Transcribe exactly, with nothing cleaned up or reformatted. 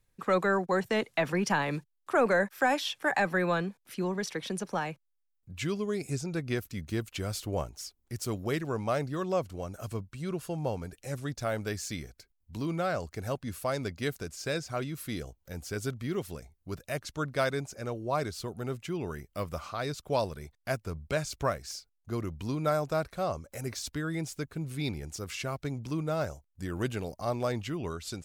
Kroger, worth it every time. Kroger, fresh for everyone. Fuel restrictions apply. Jewelry isn't a gift you give just once. It's a way to remind your loved one of a beautiful moment every time they see it. Blue Nile can help you find the gift that says how you feel and says it beautifully, with expert guidance and a wide assortment of jewelry of the highest quality at the best price. Go to Blue Nile dot com and experience the convenience of shopping Blue Nile, the original online jeweler since